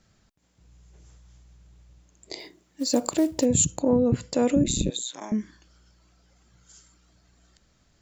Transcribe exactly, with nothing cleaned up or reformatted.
закрытая школа второй сезон